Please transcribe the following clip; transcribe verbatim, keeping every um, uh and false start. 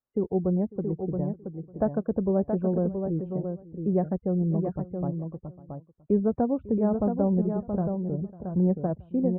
оба места для себя, так как это была тяжелая встреча, и я хотел немного поспать. Из-за того, что я опоздал на регистрацию, мне сообщили,